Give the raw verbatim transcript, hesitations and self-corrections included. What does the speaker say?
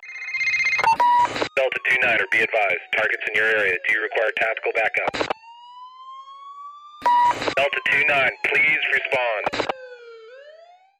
Delta two niner, be advised. Targets in your area. Do you require tactical backup? Delta two nine, please respond.